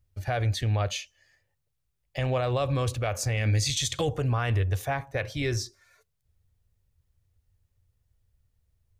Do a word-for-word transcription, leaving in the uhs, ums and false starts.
of having too much. And what I love most about Sam is he's just open-minded. The fact that he is